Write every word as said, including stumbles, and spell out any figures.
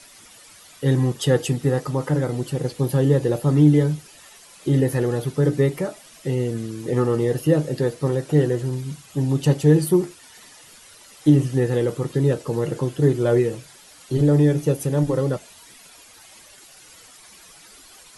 el muchacho empieza como a cargar mucha responsabilidad de la familia y le sale una super beca en, en una universidad. Entonces ponle que él es un, un muchacho del sur y le sale la oportunidad como de reconstruir la vida. Y en la universidad se enamora de una